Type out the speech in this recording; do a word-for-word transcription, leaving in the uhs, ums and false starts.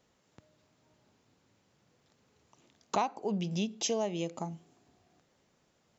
как убедить человека